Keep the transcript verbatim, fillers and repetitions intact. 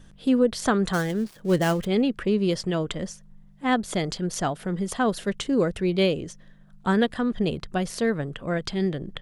He would sometimes, without any previous notice, absent himself from his house for two or three days, unaccompanied by servant or attendant.